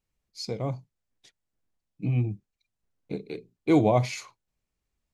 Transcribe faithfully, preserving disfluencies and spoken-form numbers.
Será? Hum, é- é- eu acho.